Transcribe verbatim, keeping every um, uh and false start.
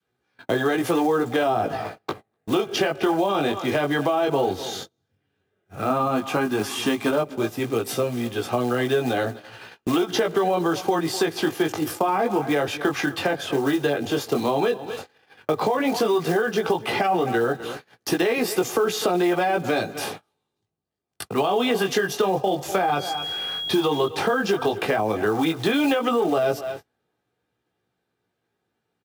Are you ready for the Word of God? Luke chapter one, if you have your Bibles. Uh, I tried to shake it up with you, but some of you just hung right in there. Luke chapter one, verse forty-six through fifty-five will be our scripture text. We'll read that in just a moment. According to the liturgical calendar, today is the first Sunday of Advent. And while we as a church don't hold fast to the liturgical calendar, we do nevertheless